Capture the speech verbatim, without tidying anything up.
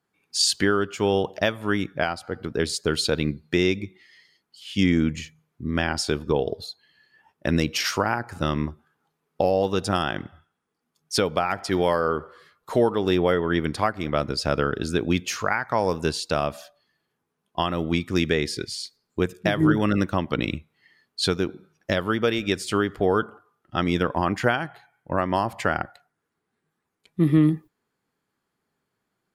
spiritual, every aspect of this. They're setting big, huge, massive goals, and they track them all the time. So back to our quarterly, why we're even talking about this, Heather, is that we track all of this stuff on a weekly basis with mm-hmm. everyone in the company, so that everybody gets to report, I'm either on track or I'm off track. Mm-hmm.